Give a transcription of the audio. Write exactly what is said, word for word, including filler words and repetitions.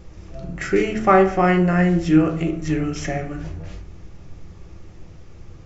three five five nine Zero eight Zero seven